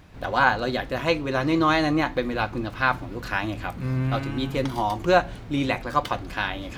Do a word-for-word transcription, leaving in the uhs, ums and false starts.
แต่ว่าเราอยากจะให้เวลาน้อยๆนั้นเนี่ยเป็นเวลาคุณภาพของลูกค้าไงครับเราถึงมีเทียนหอมเพื่อรีแลกซ์แล้วก็ผ่อนคลายไงครับ